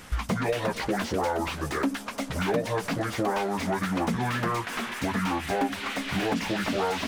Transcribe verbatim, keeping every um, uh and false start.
We all have twenty-four hours in a day. We all have twenty-four hours, whether you're a millionaire, whether you're above, you all have twenty-four hours